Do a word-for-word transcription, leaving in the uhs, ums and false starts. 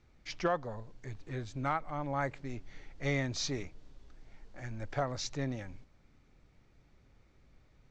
struggle. It is not unlike the A N C and the Palestinian